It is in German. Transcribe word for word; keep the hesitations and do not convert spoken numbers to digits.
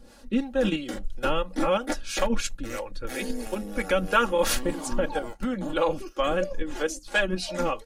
In Berlin nahm Arndt Schauspielunterricht und begann daraufhin seine Bühnenlaufbahn im Westfälischen Hafen.